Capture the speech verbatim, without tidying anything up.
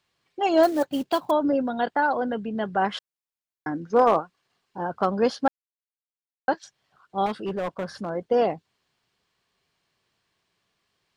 Ngayon nakita ko may mga tao na bina-bash Alejandro, uh, Congressman of Ilocos Norte.